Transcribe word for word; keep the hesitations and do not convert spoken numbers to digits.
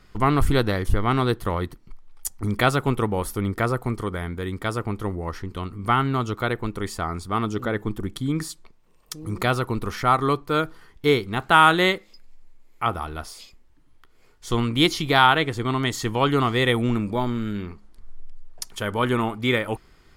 vanno a Philadelphia, vanno a Detroit, in casa contro Boston, in casa contro Denver, in casa contro Washington, vanno a giocare contro i Suns, vanno a giocare contro i Kings, in casa contro Charlotte e Natale a Dallas. Sono dieci gare che secondo me, se vogliono avere un buon, cioè vogliono dire